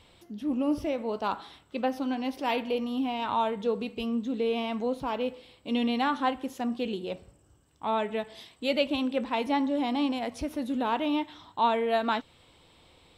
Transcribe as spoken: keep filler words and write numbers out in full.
झूलों से वो था कि बस उन्होंने स्लाइड लेनी है और जो भी पिंक झूले हैं वो सारे इन्होंने ना हर किस्म के लिए। और ये देखें इनके भाईजान जो है ना इन्हें अच्छे से झुला रहे हैं और